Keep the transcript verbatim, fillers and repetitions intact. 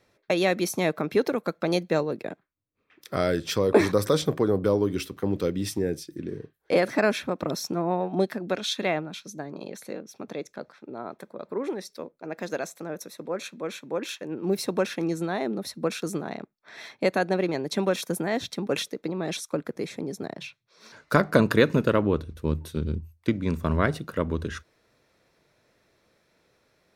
а я объясняю компьютеру, как понять биологию. А человек уже достаточно понял биологию, чтобы кому-то объяснять? Или... Это хороший вопрос, но мы как бы расширяем наше здание. Если смотреть как на такую окружность, то она каждый раз становится все больше, больше, больше. Мы все больше не знаем, но все больше знаем. И это одновременно. Чем больше ты знаешь, тем больше ты понимаешь, сколько ты еще не знаешь. Как конкретно это работает? Вот ты биоинформатик, работаешь.